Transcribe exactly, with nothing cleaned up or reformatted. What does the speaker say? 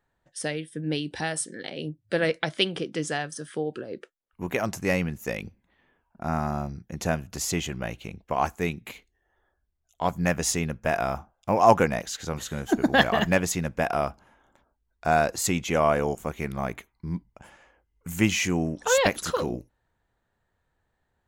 episode for me personally, but I, I think it deserves a four bloop. We'll get onto the Eamon thing um, in terms of decision making, but I think I've never seen a better. I'll, I'll go next because I'm just going to spitball it. I've never seen a better uh, C G I or fucking like m- visual oh, yeah, spectacle. Cool.